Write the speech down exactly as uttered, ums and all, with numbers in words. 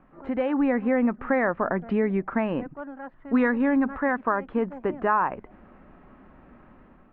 Today we are hearing a prayer for our dear Ukraine. We are hearing a prayer for our kids that died.